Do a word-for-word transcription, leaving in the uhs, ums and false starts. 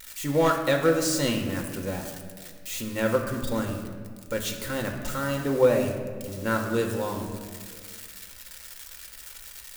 She warn't ever the same after that. She never complained, but she kind of pined away and did not live long.